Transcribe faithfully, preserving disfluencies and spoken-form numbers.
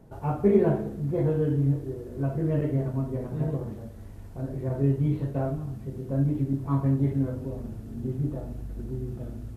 Après la, guerre de, la Première Guerre mondiale en quatorze, j'avais dix-sept ans, c'était en dix-huit, enfin dix-neuf, dix-huit ans, dix-huit ans.